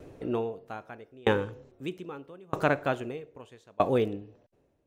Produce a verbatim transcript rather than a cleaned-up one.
no ta kanek niya. Viti manto ni wakarak kaso ne prosesa baoin.